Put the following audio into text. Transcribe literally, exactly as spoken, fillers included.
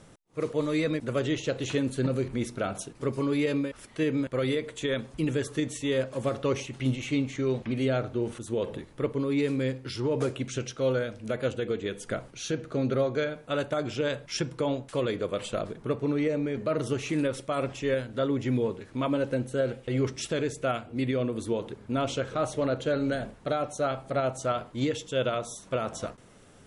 Proponujemy dwadzieścia tysięcy nowych miejsc pracy. Proponujemy w tym projekcie inwestycje o wartości pięćdziesiąt miliardów złotych. Proponujemy żłobek i przedszkole dla każdego dziecka. Szybką drogę, ale także szybką kolej do Warszawy. Proponujemy bardzo silne wsparcie dla ludzi młodych. Mamy na ten cel już czterysta milionów złotych. Nasze hasło naczelne: praca, praca, jeszcze raz praca.